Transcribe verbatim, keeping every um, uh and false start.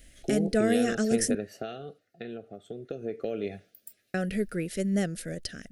and Daria Alexandrovna found her grief in them for a time.